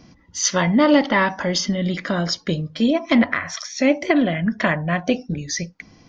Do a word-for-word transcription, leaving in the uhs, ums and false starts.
Swarnalata personally calls Pinky and asks her to learn Carnatic music.